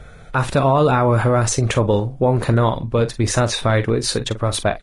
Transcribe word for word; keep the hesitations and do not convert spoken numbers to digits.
After all our harassing trouble, one cannot but be satisfied with such a prospect.